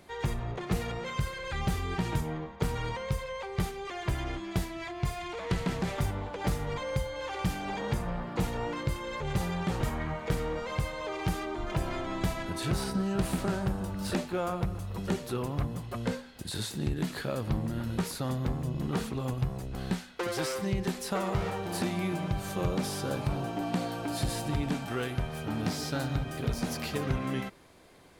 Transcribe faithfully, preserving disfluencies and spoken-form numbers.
Just need a friend to guard the door. I just need a cover when it's on the floor. I just need to talk to you for a second. I just need a break from the sun, cause it's killing me.